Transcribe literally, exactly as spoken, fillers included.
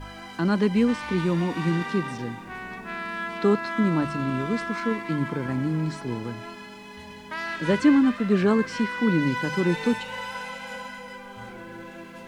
Она добилась приема у Юнкидзе. Тот внимательно ее выслушал и не проронил ни слова. Затем она побежала к Сейфуллиной, которая тотчас